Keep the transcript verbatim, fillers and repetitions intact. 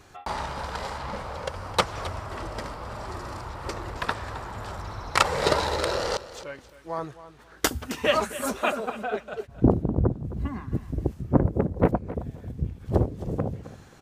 Two, one. Yes! hmm.